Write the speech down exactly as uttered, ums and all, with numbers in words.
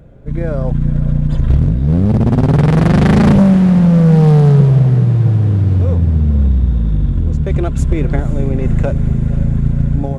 we go. Ooh. It was picking up speed. Apparently we need to cut more.